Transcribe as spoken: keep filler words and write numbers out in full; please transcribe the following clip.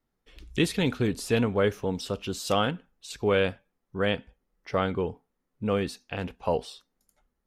These can include standard waveforms such as sine, square, ramp, triangle, noise, and pulse.